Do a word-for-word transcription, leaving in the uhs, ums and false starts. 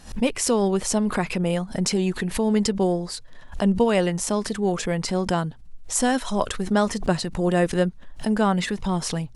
Mix all with some cracker meal until you can form into balls, and boil in salted water until done. Serve hot with melted butter poured over them and garnish with parsley.